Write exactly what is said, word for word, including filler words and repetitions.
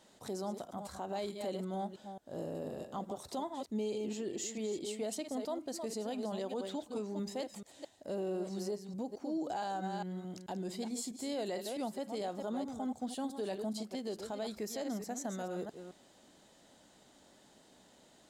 représente un travail tellement euh, important. Mais je, je, suis, je suis assez contente parce que c'est vrai que dans les retours que vous me faites, euh, vous êtes beaucoup à, à me féliciter là-dessus en fait, et à vraiment prendre conscience de la quantité de travail que c'est. Donc ça, ça m'a...